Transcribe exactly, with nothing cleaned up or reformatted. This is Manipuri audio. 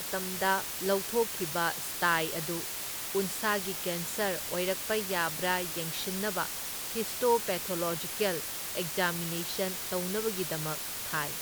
ꯃꯇꯝꯗ ꯂꯧꯊꯣꯛꯈꯤꯕ ꯁ꯭ꯇꯥꯏ ꯑꯗꯨ ꯎꯟꯁꯥꯒꯤ ꯀꯦꯟꯁꯔ ꯑꯣꯏꯔꯛꯄ ꯌꯥꯕ꯭ꯔꯥ ꯌꯦꯡꯁꯤꯟꯅꯕ ꯍꯤꯁꯇꯣꯄꯦꯊꯣꯂꯣꯖꯤꯀꯦꯜ ꯑꯦꯛꯖꯥꯃꯤꯅꯦꯁꯟ ꯇꯧꯅꯕꯒꯤꯗꯃꯛ ꯊꯥꯏ꯫